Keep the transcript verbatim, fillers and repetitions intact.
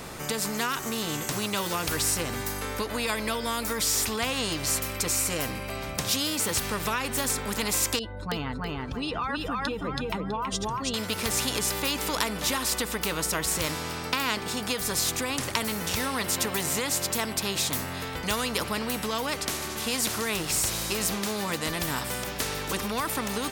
does not mean we no longer sin, but we are no longer slaves to sin. Jesus provides us with an escape plan. plan. We are we forgiven, are forgiven and washed, and washed clean because He is faithful and just to forgive us our sin, and He gives us strength and endurance to resist temptation, knowing that when we blow it, His grace is more than enough. With more from Luke